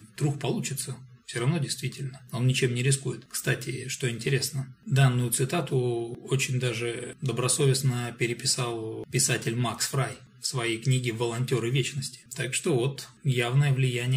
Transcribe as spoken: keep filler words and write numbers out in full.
вдруг получится, все равно действительно. Он ничем не рискует. Кстати, что интересно, данную цитату очень даже добросовестно переписал писатель Макс Фрай в своей книге «Волонтеры вечности». Так что вот, явное влияние